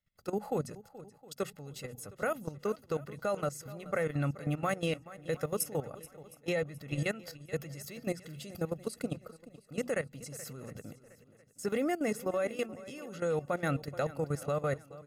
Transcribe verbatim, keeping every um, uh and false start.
кто уходит. Что ж получается, прав был тот, кто упрекал нас в неправильном понимании этого слова. И абитуриент — это действительно исключительно выпускник. Не торопитесь с выводами. Современные словари и уже упомянутый толковый словарь